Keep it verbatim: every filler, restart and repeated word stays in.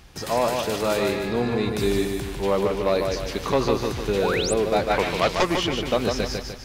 As arched as I normally do, or I would have liked, because of the lower back problem. I probably shouldn't have done this next